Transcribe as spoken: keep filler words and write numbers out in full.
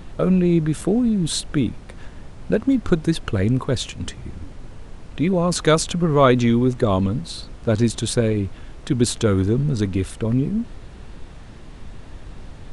Only before you speak, let me put this plain question to you. Do you ask us to provide you with garments, that is to say, to bestow them as a gift on you?